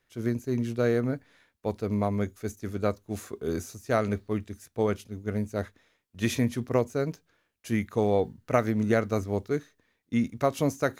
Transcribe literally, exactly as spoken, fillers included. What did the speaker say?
czy więcej niż dajemy. Potem mamy kwestię wydatków socjalnych, polityk społecznych w granicach dziesięć procent, czyli koło prawie miliarda złotych. I, i patrząc tak